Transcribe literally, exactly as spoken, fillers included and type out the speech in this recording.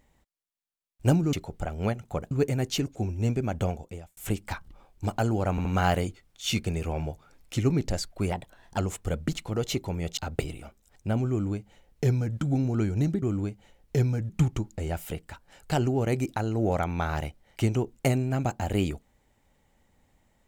Namlo chiko prang'wen kod Lwe en achiel kuom nembe madongo e Afrika ma aluora mare chiegni romo kilomita squared aluf prabich kod ochiko mia abiriyo. Nam Lolwe ema duong' moloyo nembe Lolwe ema duto e Afrika kaluwore gi aluora mare kendo en namba ariyo